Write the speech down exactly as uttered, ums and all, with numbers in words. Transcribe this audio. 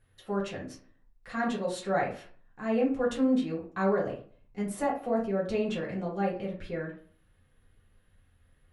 fortunes, conjugal strife. I importuned you hourly, and set forth your danger in the light it appeared.